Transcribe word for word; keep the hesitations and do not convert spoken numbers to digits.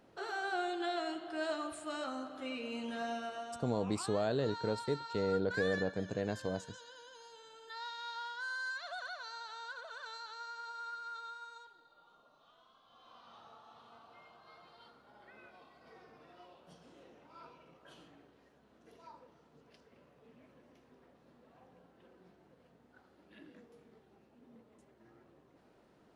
Es como visual el CrossFit que lo que de verdad te entrenas o haces.